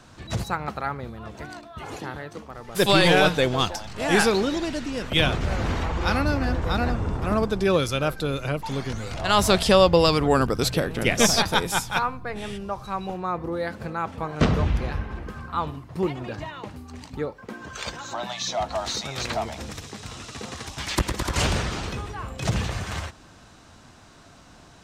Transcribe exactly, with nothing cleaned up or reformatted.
sangat rame men, oke. Okay? Cara itu parah banget. The people yeah. what they want. Yeah. He's a little bit at the end. Yeah. I don't know, man. I don't know. I don't know what the deal is. I'd have to I have to look into it. And also kill a beloved Warner Brothers character. Yes. Please. Sampai ngendok kamu mah bro ya. Kenapa ngendok ya? Ampun dah. Yuk. Friendly shock R C is coming.